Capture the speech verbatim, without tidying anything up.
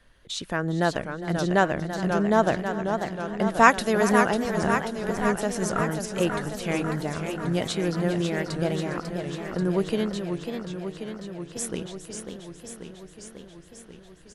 She found another, and another, and another, and another. In fact, there was no end to them. The princess's arms ached with tearing them down, and yet she was no nearer to getting out. And the wicked and the wicked and the wicked and the wicked sleep, sleep, sleep, sleep, sleep.